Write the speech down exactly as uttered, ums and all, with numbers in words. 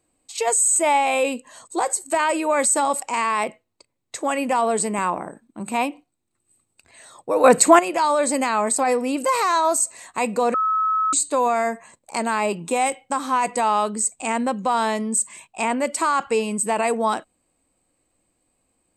just say, let's value ourselves at twenty dollars an hour, okay? We're worth twenty dollars an hour. So I leave the house, I go to the store, and I get the hot dogs and the buns and the toppings that I want.